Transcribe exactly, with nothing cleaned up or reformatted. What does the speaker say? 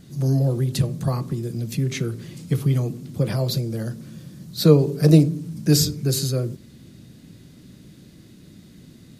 more retail property in the future if we don't put housing there. So I think this this is a